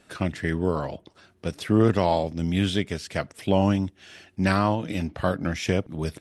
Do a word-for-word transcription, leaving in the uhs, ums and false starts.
country rural. But through it all, the music has kept flowing, now in partnership with